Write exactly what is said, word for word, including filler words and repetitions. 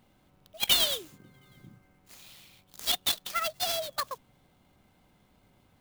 Yippee! Yippee-ki-yay!